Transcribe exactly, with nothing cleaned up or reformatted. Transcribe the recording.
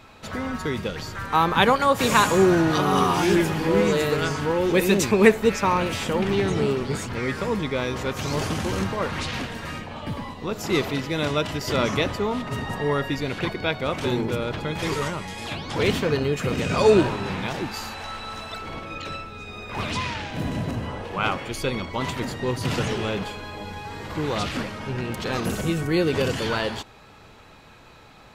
Experience, or he does? Um, I don't know if he had. Ooh, oh, he's rolling roll with in. the with the taunt. Show me your moves. Well, we told you guys that's the most important part. Let's see if he's gonna let this uh, get to him, or if he's gonna pick it back up and uh, turn things around. Wait for the neutral get. Oh, nice. Wow, just setting a bunch of explosives at the ledge. Cool option. Mm-hmm. And he's really good at the ledge.